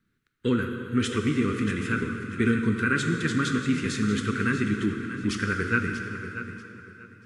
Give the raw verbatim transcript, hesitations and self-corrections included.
Hola, nuestro vídeo ha finalizado, pero encontrarás muchas más noticias en nuestro canal de YouTube. Busca la verdad.